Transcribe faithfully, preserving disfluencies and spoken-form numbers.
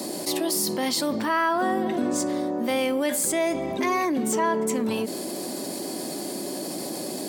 Extra special powers, they would sit and talk to me.